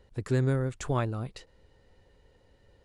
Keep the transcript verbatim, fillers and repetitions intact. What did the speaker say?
the glimmer of twilight.